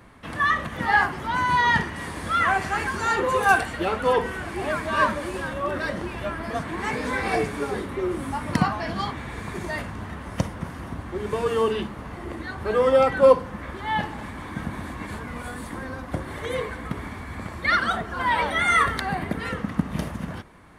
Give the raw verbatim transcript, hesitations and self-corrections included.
Jakob! Goeie bal, Jordi. Ga door, Jakob.